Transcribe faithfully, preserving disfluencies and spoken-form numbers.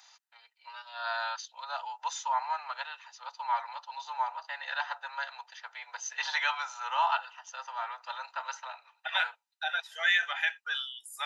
ما اسمه ده. بص، هو عموما مجال الحاسبات ومعلومات ونظم معلومات يعني الى حد ما متشابهين، بس ايه اللي جاب الزراعه للحاسبات ومعلومات؟ ولا انت مثلا انا انا شويه بحب الزراعه